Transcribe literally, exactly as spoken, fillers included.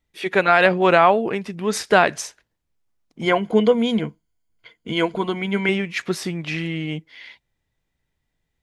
Fica na área rural entre duas cidades. E é um condomínio. E é um condomínio meio, tipo assim, de